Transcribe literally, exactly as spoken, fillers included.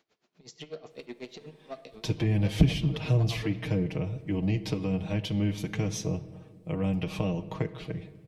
To be an efficient hands-free coder, you'll need to learn how to move the cursor around a file quickly.